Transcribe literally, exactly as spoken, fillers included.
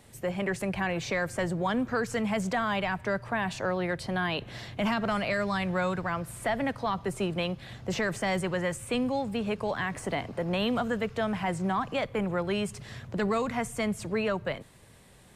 The Henderson County Sheriff says one person has died after a crash earlier tonight. It happened on Airline Road around seven o'clock this evening. The sheriff says it was a single vehicle accident. The name of the victim has not yet been released, but the road has since reopened.